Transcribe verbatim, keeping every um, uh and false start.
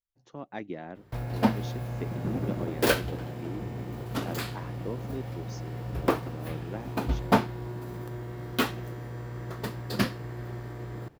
حتی اگر روش فعلی به آینده داریم از اهداف توسعه رد میشن.